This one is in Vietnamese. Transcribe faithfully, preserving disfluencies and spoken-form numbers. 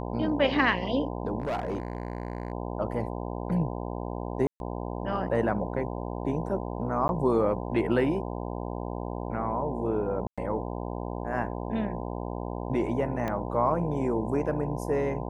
Nhưng về Hải. Đúng vậy. Ok. Tiếp. Rồi. Đây là một cái kiến thức nó vừa địa lý, nó vừa mẹo. À. Ừ. Địa danh nào có nhiều vitamin C